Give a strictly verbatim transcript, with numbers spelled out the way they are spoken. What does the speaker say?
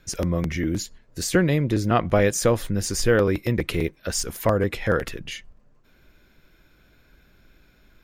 Among Jews, the surname does not by itself necessarily indicate a Sephardic heritage.